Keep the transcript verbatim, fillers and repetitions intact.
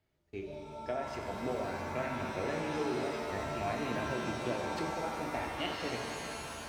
Thì các bác chỉ có bộ là các bác mà có lên lưu đấy, nói thì nó hơi bị dở chút, các bác thông cảm nhé.